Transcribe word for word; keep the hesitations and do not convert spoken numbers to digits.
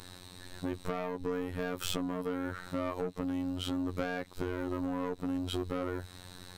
They probably have some other uh, openings in the back there. The more openings, the better.